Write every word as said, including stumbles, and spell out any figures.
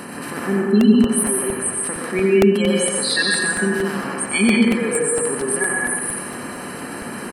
Unthinkable savings, from premium gifts to show-stopping flowers and irresistible desserts.